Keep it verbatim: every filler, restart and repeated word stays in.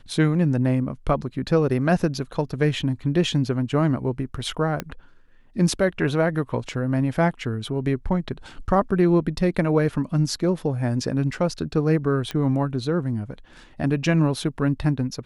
Soon, in the name of public utility, methods of cultivation and conditions of enjoyment will be prescribed. Inspectors of agriculture and manufacturers will be appointed. Property will be taken away from unskillful hands and entrusted to laborers who are more deserving of it, and a general superintendence of